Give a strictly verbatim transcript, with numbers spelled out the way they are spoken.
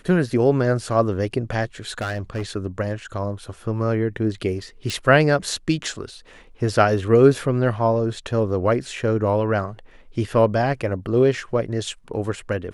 As soon as the old man saw the vacant patch of sky in place of the branched column so familiar to his gaze, he sprang up speechless. His eyes rose from their hollows till the whites showed all around. He fell back, and a bluish whiteness overspread him.